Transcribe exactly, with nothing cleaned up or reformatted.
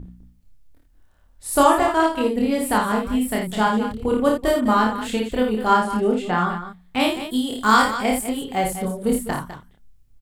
સો ટકા કેન્દ્રીય સહાયથી સંચાલિત પૂર્વોત્તર માર્ગ ક્ષેત્ર વિકાસ યોજના N E R S V એસનો વિસ્તાર